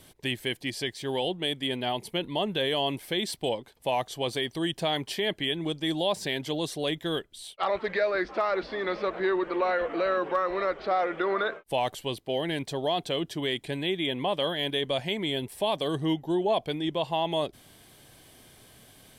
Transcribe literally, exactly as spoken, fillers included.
The fifty-six-year-old made the announcement Monday on Facebook. Fox was a three-time champion with the Los Angeles Lakers. I don't think L A's tired of seeing us up here with the Larry, Larry O'Brien. We're not tired of doing it. Fox was born in Toronto to a Canadian mother and a Bahamian father who grew up in the Bahamas.